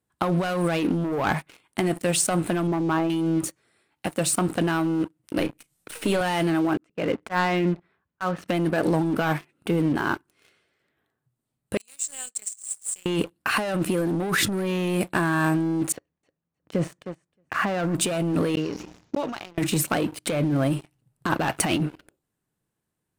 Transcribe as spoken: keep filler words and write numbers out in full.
I will write more. And if there's something on my mind, if there's something I'm like feeling and I want to get it down, I'll spend a bit longer doing that. But usually I'll just say how I'm feeling emotionally and just, just how I'm generally, what my energy's like generally at that time.